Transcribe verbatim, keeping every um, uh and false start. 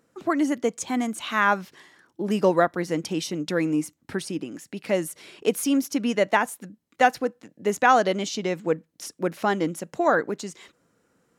important is it that tenants have legal representation during these proceedings? Because it seems to be that that's the that's what this ballot initiative would would fund and support, which is